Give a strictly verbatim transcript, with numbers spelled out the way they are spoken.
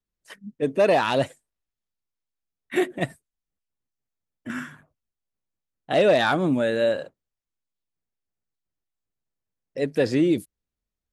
اتريق على. ايوه يا عم، ما- انت شيف.